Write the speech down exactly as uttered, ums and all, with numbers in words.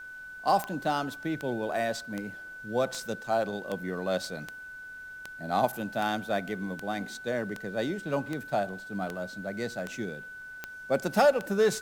Oftentimes people will ask me, what's the title of your lesson? And oftentimes I give them a blank stare because I usually don't give titles to my lessons. I guess I should. But the title to this